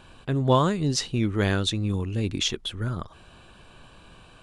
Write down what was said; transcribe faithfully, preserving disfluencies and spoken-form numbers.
And why is he rousing your ladyship's wrath?